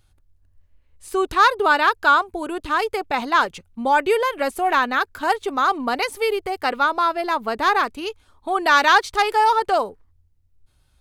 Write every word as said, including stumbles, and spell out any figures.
સુથાર દ્વારા કામ પૂરું થાય તે પહેલાં જ મોડ્યુલર રસોડાના ખર્ચમાં મનસ્વી રીતે કરવામાં આવેલા વધારાથી હું નારાજ થઈ ગયો હતો.